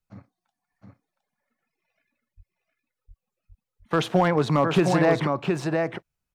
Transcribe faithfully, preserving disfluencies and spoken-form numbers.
First point was Melchizedek. First point was Melchizedek